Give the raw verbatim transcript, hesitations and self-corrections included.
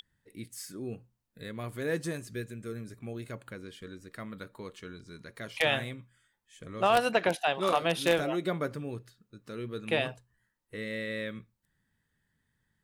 יצאו. מרוויל לג'נדס בעצם אתם יודעים זה כמו ריקאפ כזה של איזה כמה דקות של איזה דקה שתיים שלוש לא איזה דקה שתיים חמש שבע תלוי גם בדמות זה תלוי בדמות